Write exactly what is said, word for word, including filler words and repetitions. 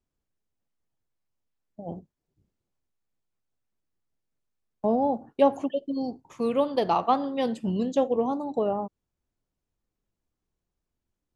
어. 어, 야, 그래도 그런데 나가면 전문적으로 하는 거야.